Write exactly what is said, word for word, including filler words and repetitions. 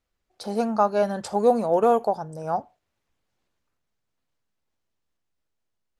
제 생각에는 적용이 어려울 것 같네요.